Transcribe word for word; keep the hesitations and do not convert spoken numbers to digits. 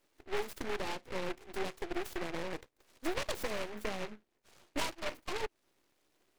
ways to meet up or do activities together. Like, there's other friends, um, like, like, I